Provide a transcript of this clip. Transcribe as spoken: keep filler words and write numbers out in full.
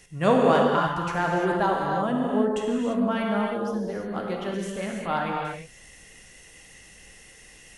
No one ought to travel without one or two of my novels in their luggage as a standby.